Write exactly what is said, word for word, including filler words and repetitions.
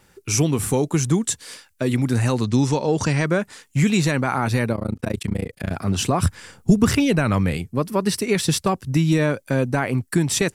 zonder focus doet. Uh, je moet een helder doel voor ogen hebben. Jullie zijn bij A S R daar een tijdje mee uh, aan de slag. Hoe begin je daar nou mee? Wat, wat is de eerste stap die je uh, daarin kunt zetten?